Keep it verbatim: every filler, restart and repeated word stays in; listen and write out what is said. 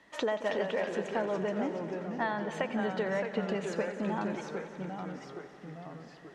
This letter addresses fellow women, and the second is directed to a sweet nun.